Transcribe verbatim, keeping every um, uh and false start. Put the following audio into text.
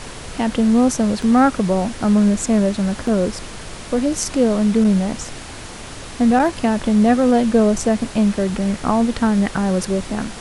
Captain Wilson was remarkable among the sailors on the coast for his skill in doing this, and our captain never let go a second anchor during all the time that I was with him.